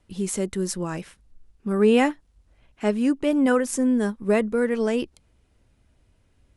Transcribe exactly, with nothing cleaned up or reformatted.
he said to his wife. "Maria, have you been noticing the redbird of late?"